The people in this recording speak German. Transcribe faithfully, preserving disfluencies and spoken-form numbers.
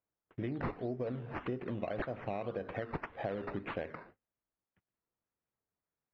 Links oben steht in weißer Farbe der Text "Parity Check".